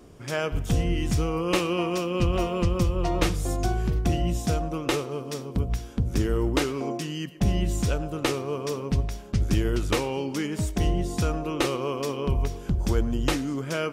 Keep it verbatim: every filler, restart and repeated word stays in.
Have Jesus, peace and love. There will be peace and love. There's always peace and love when you have